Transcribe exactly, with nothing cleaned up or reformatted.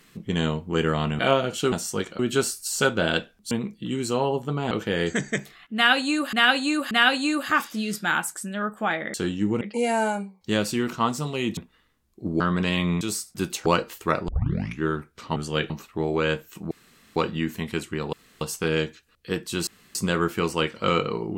you know, later on. Uh, so that's like, we just said that. So use all of the masks. Okay. now you, now you, now you have to use masks and they're required. So you wouldn't. Yeah. Yeah. So you're constantly determining just deter what threat you're like comfortable with, what you think is realistic. It just never feels like, oh,